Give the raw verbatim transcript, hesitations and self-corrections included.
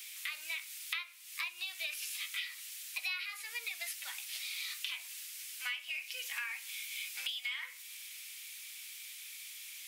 An an Anubis. The House of Anubis play. Okay, my characters are Nina,